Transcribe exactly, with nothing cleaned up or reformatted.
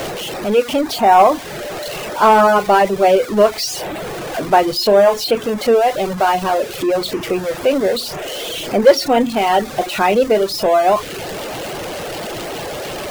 And you can tell uh, by the way it looks, by the soil sticking to it, and by how it feels between your fingers. And this one had a tiny bit of soil.